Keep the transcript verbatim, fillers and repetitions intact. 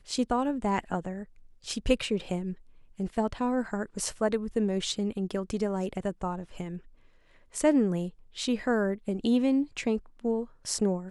She thought of that other. She pictured him, and felt how her heart was flooded with emotion and guilty delight at the thought of him. Suddenly, she heard an even, tranquil snore,